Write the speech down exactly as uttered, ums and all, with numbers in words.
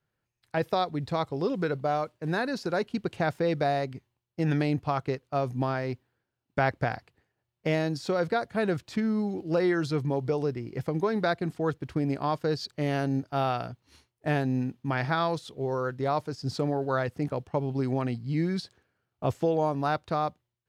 I thought we'd talk a little bit about, and that is that I keep a cafe bag in the main pocket of my backpack. And so I've got kind of two layers of mobility. If I'm going back and forth between the office and, uh, and my house, or the office and somewhere where I think I'll probably want to use a full-on laptop,